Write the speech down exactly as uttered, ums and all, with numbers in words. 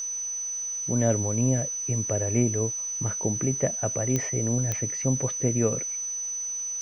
Una armonía en paralelo más completa aparece en una sección posterior.